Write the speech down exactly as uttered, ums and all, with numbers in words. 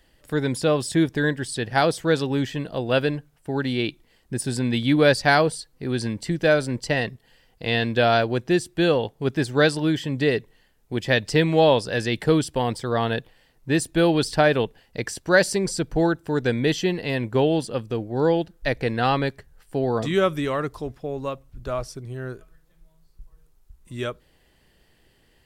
for themselves, too, if they're interested. House Resolution eleven forty-eight. This was in the U S House. It was in two thousand ten. And uh, what this bill, what this resolution did, which had Tim Walz as a co-sponsor on it, this bill was titled, Expressing Support for the Mission and Goals of the World Economic Forum. Do you have the article pulled up, Dawson, here? Yep.